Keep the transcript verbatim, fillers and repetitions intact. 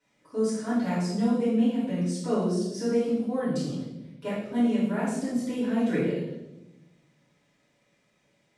Close contacts know they may have been exposed so they can quarantine, get plenty of rest, and stay hydrated.